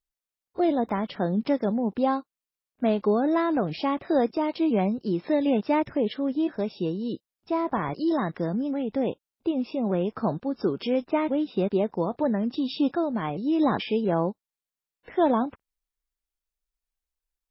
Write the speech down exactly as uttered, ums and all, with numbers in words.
为了达成这个目标，美国拉拢沙特加支援以色列加退出伊核协议，加把伊朗革命卫队定性为恐怖组织，加威胁别国不能继续购买伊朗石油。特朗普